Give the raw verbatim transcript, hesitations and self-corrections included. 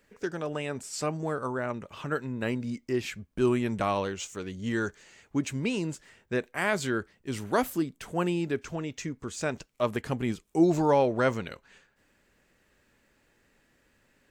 They're going to land somewhere around one hundred ninety-ish billion dollars for the year, which means that Azure is roughly twenty to twenty-two percent of the company's overall revenue.